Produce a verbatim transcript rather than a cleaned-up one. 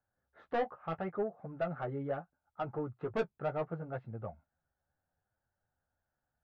Stock हाथाइखौ हमदां हायैया आंखौ जोबोद रागा फोजोंगासिनो दं।